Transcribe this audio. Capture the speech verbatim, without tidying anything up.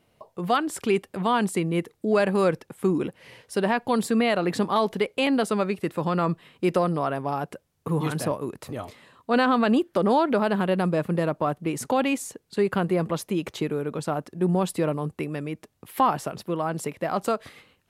vanskligt, vansinnigt, oerhört ful. Så det här konsumerar liksom allt. Det enda som var viktigt för honom i tonåren var att hur han såg ut. Ja. Och när han var nitton år, då hade han redan börjat fundera på att bli skådis. Så gick han till en plastikkirurg och sa att du måste göra någonting med mitt fasansfulla ansikte. Alltså